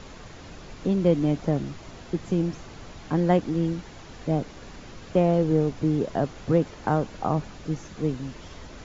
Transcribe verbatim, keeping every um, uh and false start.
In the near term, it seems unlikely that there will be a breakout of this range.